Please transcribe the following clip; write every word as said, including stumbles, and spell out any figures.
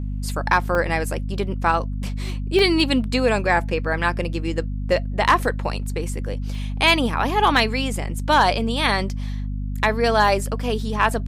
for effort, and I was like, you didn't file, you didn't even do it on graph paper. I'm not going to give you the, the, the effort points, basically. Anyhow, I had all my reasons, but in the end, I realized, okay, he has a